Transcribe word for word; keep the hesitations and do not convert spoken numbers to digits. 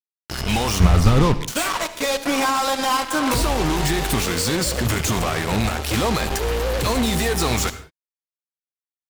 Można zarobić. Są ludzie, którzy zysk wyczuwają na kilometr. Oni wiedzą, że